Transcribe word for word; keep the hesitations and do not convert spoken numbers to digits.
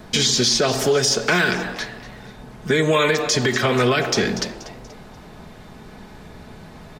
Just a selfless act. They wanted to become elected.